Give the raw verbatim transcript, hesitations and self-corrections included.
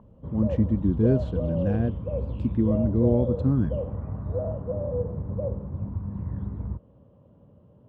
wants you to do this and then that, keep you on the go all the time.